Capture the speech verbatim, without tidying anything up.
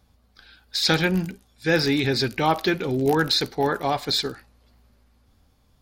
Sutton Vesey has adopted a ward support officer.